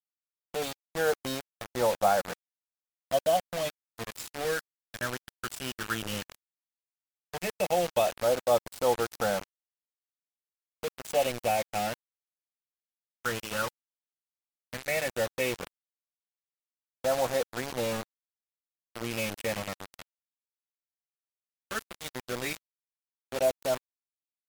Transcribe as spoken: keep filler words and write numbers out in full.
So you hear the real virus. At that point, it's stored, and then we can proceed to rename it. We'll hit the home button right above the silver trim. Click the settings icon, radio, and manage our favorites. Then we'll hit rename to rename channel number one. First we need to delete Split X M